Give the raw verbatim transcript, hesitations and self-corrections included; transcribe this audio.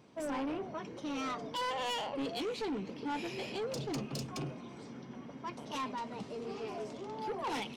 Exciting? What cab? The engine. The cab of the engine. What cab of the engine? Come on.